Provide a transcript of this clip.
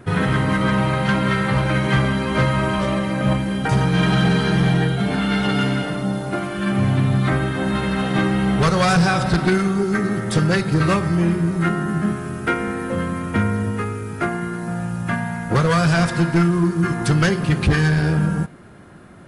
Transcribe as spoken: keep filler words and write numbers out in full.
What do I have to do to make you love me? What do I have to do to make you care?